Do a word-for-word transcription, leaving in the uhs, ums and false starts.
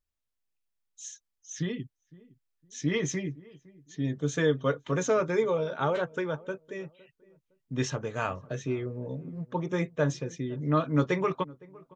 Sí, sí, sí. Sí, entonces, por, por eso te digo, ahora estoy bastante desapegado, así, como un poquito de distancia, así. No, no tengo el control,